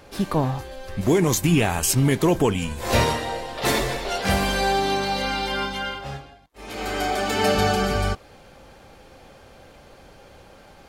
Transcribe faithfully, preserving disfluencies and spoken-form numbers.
México. Buenos días, Metrópoli.